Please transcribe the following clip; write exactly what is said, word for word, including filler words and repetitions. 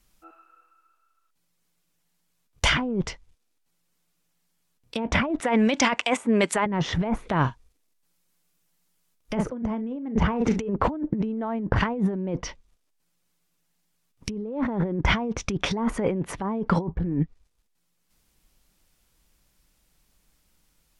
Teilt. Er teilt sein Mittagessen mit seiner Schwester. Das Unternehmen teilt den Kunden die neuen Preise mit. Die Lehrerin teilt die Klasse in zwei Gruppen.